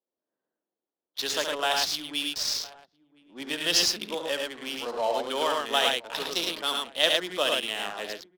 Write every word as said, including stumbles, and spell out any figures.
Just like the last few weeks, we've been missing people every week. We're all door. Like, I think um, everybody now has